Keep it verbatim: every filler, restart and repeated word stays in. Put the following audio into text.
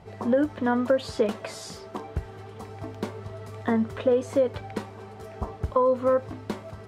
loop number six and place it over